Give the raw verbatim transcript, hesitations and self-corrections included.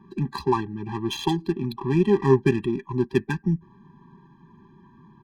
and climate have resulted in greater aridity on the Tibetan